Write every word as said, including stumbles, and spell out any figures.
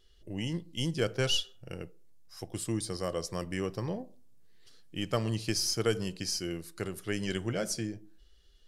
У Ін... Індія теж фокусується зараз на біоетанол, і там у них є середні якісь в країні регуляції.